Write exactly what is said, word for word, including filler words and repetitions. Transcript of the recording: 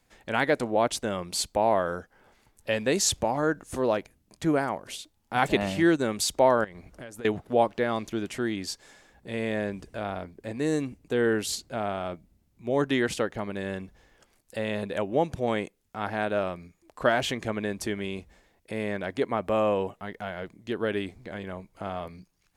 and I got to watch them spar, and they sparred for like two hours. I Dang. could hear them sparring as they walked down through the trees. And uh, and then there's uh, more deer start coming in. And at one point, I had um, crashing coming into me, and I get my bow. I, I get ready, you know, um,